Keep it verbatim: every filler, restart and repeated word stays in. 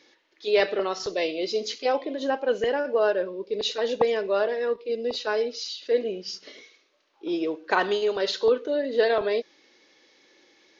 que é para o nosso bem. A gente quer o que nos dá prazer agora. O que nos faz bem agora é o que nos faz feliz. E o caminho mais curto, geralmente,